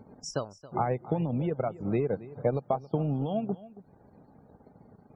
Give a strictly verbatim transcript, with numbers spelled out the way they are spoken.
A economia brasileira, ela passou um longo